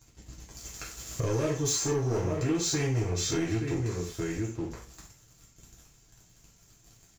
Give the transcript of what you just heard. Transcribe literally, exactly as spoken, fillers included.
Ларгус фургон. Плюсы и минусы. YouTube.